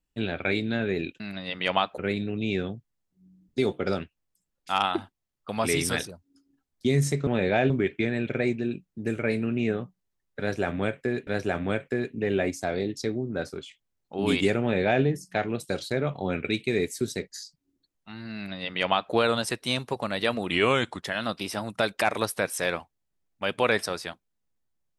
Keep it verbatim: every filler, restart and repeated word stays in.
en la reina del Mm, en Yomaku. Reino Unido. Digo, perdón, Ah, ¿cómo así, leí mal. socio? ¿Quién se como de Gales convirtió en el rey del, del Reino Unido tras la muerte, tras la muerte de la Isabel segunda, socio? Uy, ¿Guillermo de Gales, Carlos tercero o Enrique de Sussex? mm, yo me acuerdo en ese tiempo cuando ella murió, escuché la noticia junto al Carlos tercero. Voy por el socio.